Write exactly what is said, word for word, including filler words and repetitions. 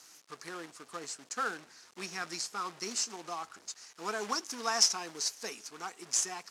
preparing for Christ's return, we have these foundational doctrines. And what I went through last time was faith. We're not exactly